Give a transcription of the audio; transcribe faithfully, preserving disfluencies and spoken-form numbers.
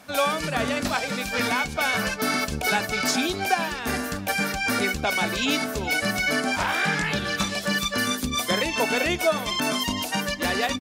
El hombre allá en Guajinicuilapa, la tichinda, el tamalito. ¡Ay! ¡Qué rico, qué rico!